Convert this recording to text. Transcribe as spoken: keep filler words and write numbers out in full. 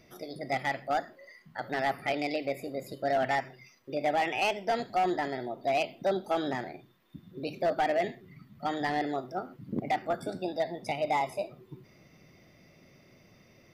লিখে দেখার পর আপনারা ফাইনালি বেশি বেশি করে অর্ডার দিতে পারেন একদম কম দামের মধ্যে, একদম কম দামে বিকতেও পারবেন কম দামের মধ্যে। এটা প্রচুর কিন্তু এখন চাহিদা আছে।